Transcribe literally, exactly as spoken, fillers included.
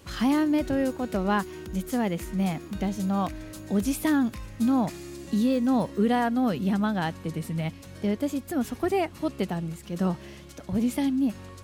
早めということは実はですね、私のおじさんの家の裏の山があってですね、で私いつもそこで掘ってたんですけど、ちょっとおじさんに